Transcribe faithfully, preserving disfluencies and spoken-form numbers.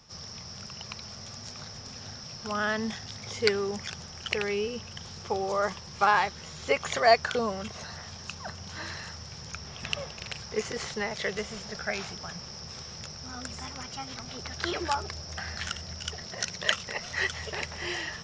One, two, three, four, five, six raccoons. This is Snatcher. This is the crazy one. Well, you better watch out you don't get cookie among.